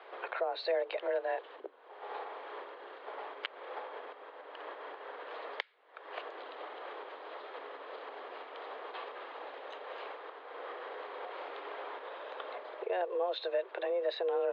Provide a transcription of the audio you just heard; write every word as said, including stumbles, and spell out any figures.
across there to get rid of that. Got most of it, but I need this another